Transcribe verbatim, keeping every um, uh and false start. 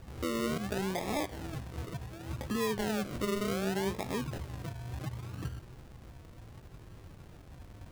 that. You're going to do that.